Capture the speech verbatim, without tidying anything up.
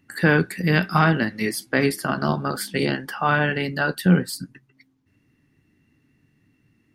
Kirk Island is based on almost entirely no tourism.